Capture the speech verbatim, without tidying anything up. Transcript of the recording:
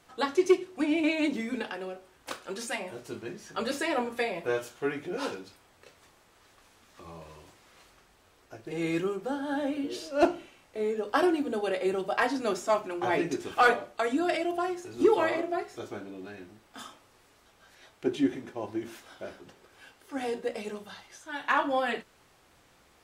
La ti ti when you know. I know it. I'm just saying. That's amazing. I'm just saying I'm a fan. That's pretty good. Oh. I think Edelweiss. Edel. I don't even know what an Edelweiss. I just know it's soft and white. I think it's a are, are you an Edelweiss? You are Edelweiss? That's my middle name. Oh. But you can call me Fred. Fred the Edelweiss. I, I want